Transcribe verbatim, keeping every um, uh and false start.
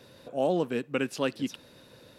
all of it, but it's like it's, you